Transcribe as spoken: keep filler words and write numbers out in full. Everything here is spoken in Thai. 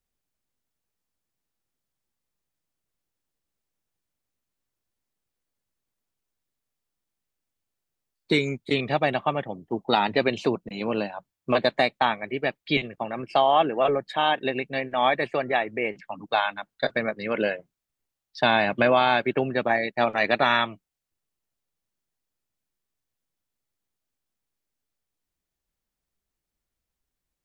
จริงๆถ้าไปนครปฐมทุกร้านจะเป็นสูตรนี้หมดเลยครับมันจะแตกต่างกันที่แบบกลิ่นของน้ำซอสหรือว่ารสชาติเล็กๆน้อยๆแต่ส่วนใหญ่เบสของทุกร้านครับจะเป็นแบบนี้หมดเลยใช่ครับไม่ว่าพี่ตุ้มจะไปแถวไหนก็ตาม